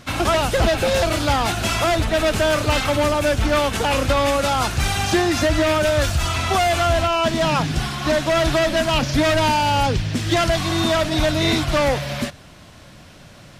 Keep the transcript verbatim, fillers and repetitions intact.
¡Hay que meterla! ¡Hay que meterla como la metió Cardona! ¡Sí, señores! ¡Fuera del área! ¡Llegó el gol de Nacional! ¡Qué alegría, Miguelito!